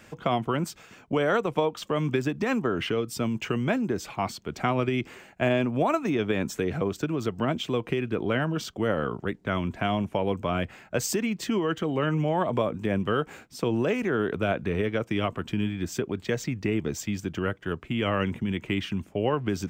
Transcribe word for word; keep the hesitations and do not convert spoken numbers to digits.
conference where the folks from Visit Denver showed some tremendous hospitality, and one of the events they hosted was a brunch located at Larimer Square right downtown, followed by a city tour to learn more about Denver. So later that day I got the opportunity to sit with Jesse Davis. He's the Director of P R and Communication for Visit